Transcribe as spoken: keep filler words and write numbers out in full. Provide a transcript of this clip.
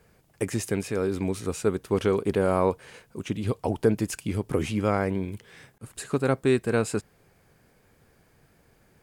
Existencialismus zase vytvořil ideál určitého autentického prožívání. V psychoterapii teda se